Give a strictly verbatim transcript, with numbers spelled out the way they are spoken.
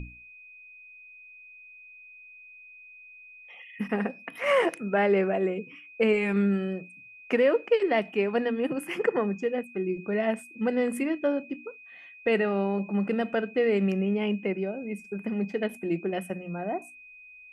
Vale, vale. Em, creo que la que, bueno, me gustan como mucho las películas, bueno, en sí de todo tipo, pero como que una parte de mi niña interior disfruta mucho las películas animadas.